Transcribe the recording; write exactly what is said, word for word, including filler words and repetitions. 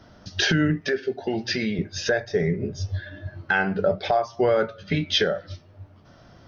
two difficulty settings, and a password feature.